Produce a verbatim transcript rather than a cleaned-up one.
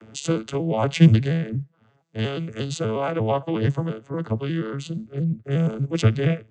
to, to watching the game. And, and so I had to walk away from it for a couple of years, and, and, and which I did.